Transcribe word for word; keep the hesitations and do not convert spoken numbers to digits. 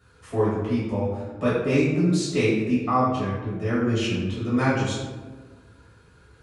for the people, but bade them state the object of their mission to the magistrate.